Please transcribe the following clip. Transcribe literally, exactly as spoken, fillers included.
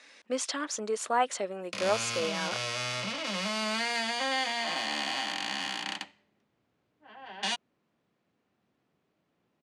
Miss Thompson dislikes having the girls stay out.